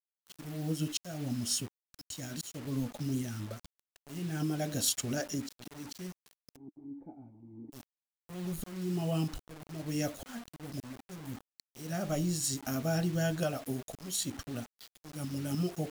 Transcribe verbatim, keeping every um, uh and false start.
kirowoozo kyawa musu nti alisobola okumuyamba naye n'amala gasitula ekigere kye n'amuleka agende. Oluvannyuma Wampologoma bwe yakwatibwa mu mukolo era abayizi abaali baagala okumusitula nga mulamu